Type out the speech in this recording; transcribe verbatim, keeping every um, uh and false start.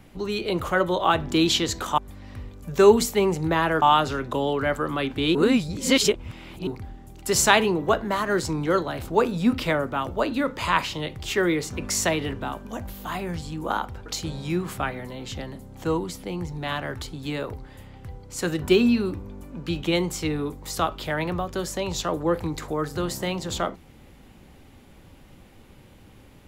incredible, audacious cause. Those things matter, cause or goal, whatever it might be. Deciding what matters in your life, what you care about, what you're passionate, curious, excited about, what fires you up. To you, Fire Nation, those things matter to you. So the day you begin to stop caring about those things, start working towards those things, or start